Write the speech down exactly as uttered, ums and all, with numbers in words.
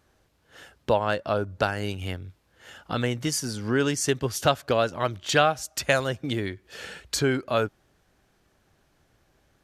by obeying him. I mean, this is really simple stuff, guys. I'm just telling you to obey.